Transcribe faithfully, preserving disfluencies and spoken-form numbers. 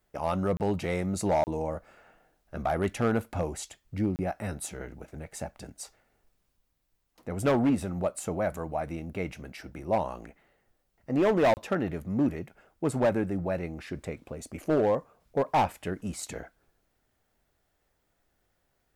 the Honourable James Lalor, and by return of post Julia answered with an acceptance. There was no reason whatsoever why the engagement should be long, and the only alternative mooted was whether the wedding should take place before or after Easter.